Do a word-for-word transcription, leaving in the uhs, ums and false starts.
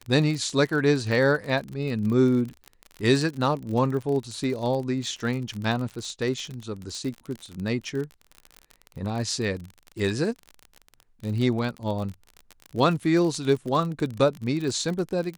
Then he slickered his hair at me and mooed, "Is it not wonderful to see all these strange manifestations of the secrets of nature?" And I said, "Is it?" And he went on, "One feels that if one could but meet a sympathetic